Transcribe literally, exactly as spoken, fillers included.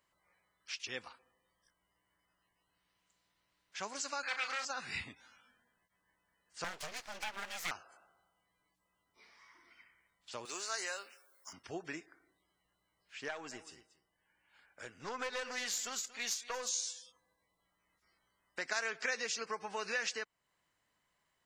Și ceva. Și au vrut să facă pe grozavi. S-au întâlnit un demonizat. S-au dus la el, în public, și auziți, în numele lui Iisus Hristos, pe care îl crede și îl propovăduiește